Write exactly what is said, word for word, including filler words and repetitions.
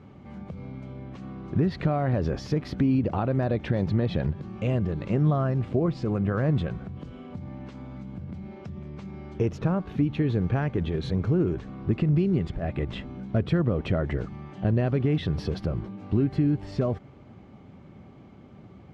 This car has a six-speed automatic transmission and an inline four-cylinder engine. Its top features and packages include the convenience package, a turbocharger, a navigation system, Bluetooth self